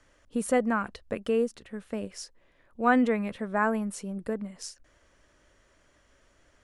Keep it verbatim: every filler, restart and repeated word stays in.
He said not, but gazed at her face, wondering at her valiancy and goodness.